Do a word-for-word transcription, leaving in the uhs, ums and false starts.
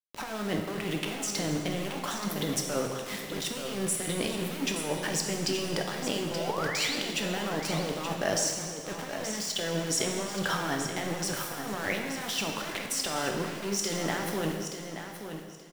Parliament voted against him in a no-confidence vote, which means that an individual has been deemed unable or too detrimental to hold office. The Prime Minister was Imran Khan and was a former international cricket star raised in an affluent